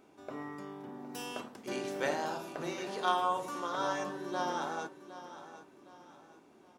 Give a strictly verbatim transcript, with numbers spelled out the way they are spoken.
Ich werf mich auf mein Lager.